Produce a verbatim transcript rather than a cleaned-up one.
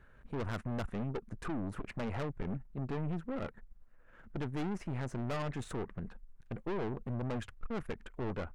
he will have nothing but the tools which may help him in doing his work. But of these he has a large assortment, and all in the most perfect order.